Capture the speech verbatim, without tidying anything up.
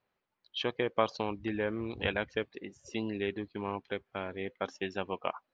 Choquée par son dilemme, elle accepte et signe les documents préparés par ses avocats.